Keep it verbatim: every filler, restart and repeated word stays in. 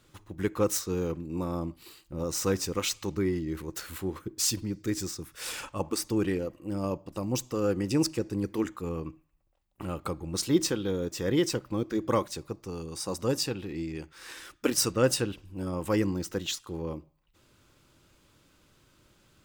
публикация на э, сайте Russia Today вот его семи тезисов об истории, э, потому что Мединский это не только э, как бы мыслитель, теоретик, но это и практик, это создатель и председатель э, военно-исторического